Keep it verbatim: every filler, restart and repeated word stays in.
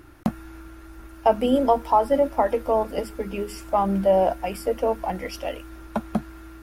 A beam of positive particles is produced from the isotope understudy.